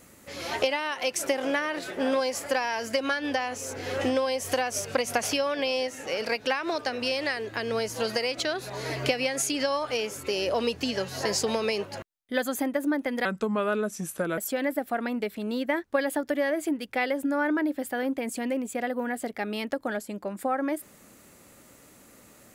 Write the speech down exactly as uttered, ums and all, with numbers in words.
Era externar nuestras demandas, nuestras prestaciones, el reclamo también a, a nuestros derechos que habían sido este, omitidos en su momento. Los docentes mantendrán tomadas las instalaciones de forma indefinida, pues las autoridades sindicales no han manifestado intención de iniciar algún acercamiento con los inconformes.